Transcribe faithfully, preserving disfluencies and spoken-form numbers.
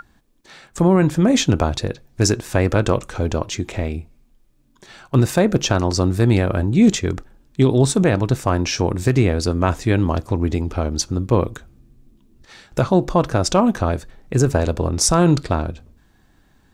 For more information about it, visit faber dot co dot U K. On the Faber channels on Vimeo and YouTube, you'll also be able to find short videos of Matthew and Michael reading poems from the book. The whole podcast archive is available on SoundCloud.